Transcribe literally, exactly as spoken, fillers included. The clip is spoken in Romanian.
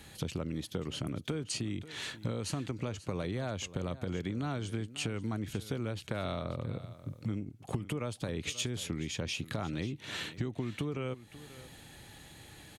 și la Ministerul Sănătății, s-a întâmplat și pe la Iași, pe la pelerinaj, deci manifestările astea, cultura asta a excesului și a șicanei, e o cultură